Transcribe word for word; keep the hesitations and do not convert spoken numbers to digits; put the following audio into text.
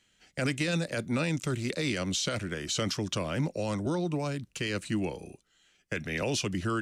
and again at nine thirty a m Saturday Central Time on Worldwide K F U O. It may also be heard